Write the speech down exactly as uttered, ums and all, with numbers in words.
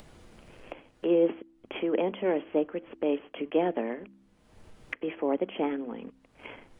is to enter a sacred space together before the channeling,